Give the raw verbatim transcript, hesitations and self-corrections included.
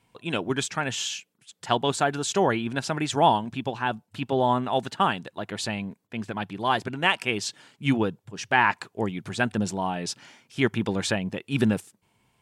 you know, we're just trying to sh- tell both sides of the story. Even if somebody's wrong, people have people on all the time that like are saying things that might be lies. But in that case, you would push back or you'd present them as lies. Here, people are saying that even if